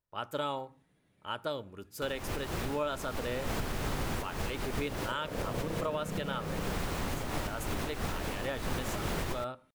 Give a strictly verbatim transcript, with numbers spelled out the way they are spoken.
पात्रांव, आतां अमृतसर एक्सप्रेस निवळ आसात रे? फाटले खेपे नाक धांपून प्रवास केला हांवें. संडास कितले कांयआरे आशिल्ले सांग तुका.